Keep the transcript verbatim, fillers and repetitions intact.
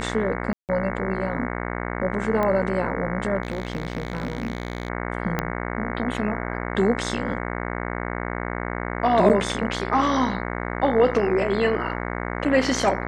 是跟国内不一样。我不知道澳大利亚，我们这儿毒品挺泛滥的。嗯，毒什么？毒品。哦，毒品。哦哦，我懂原因了，因为是小朋